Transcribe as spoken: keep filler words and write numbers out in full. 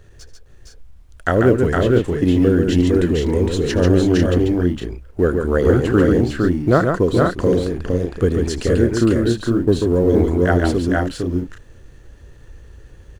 out of which out of which it emerged into a most charming, charming region, where grand trees, trees not close, not close, but in scattered groups, were growing with absolute, absolute